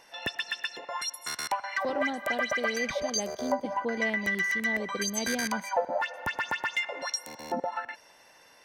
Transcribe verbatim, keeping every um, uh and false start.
Forma parte de ella la quinta escuela de medicina veterinaria más